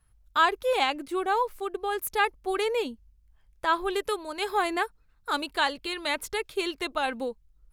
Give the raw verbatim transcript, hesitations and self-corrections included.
আর কি এক জোড়াও football stud পড়ে নেই? তাহলে তো মনে হয় না আমি কালকের ম্যাচটা খেলতে পারব।